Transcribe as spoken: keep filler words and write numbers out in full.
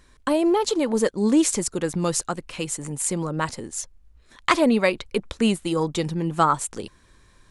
I imagine it was at least as good as most other cases in similar matters. At any rate, it pleased the old gentleman vastly.